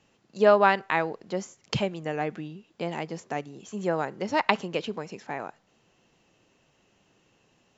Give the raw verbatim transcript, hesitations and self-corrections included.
year one I would just camp in the library then I just study since year one that's why I can get three point six five what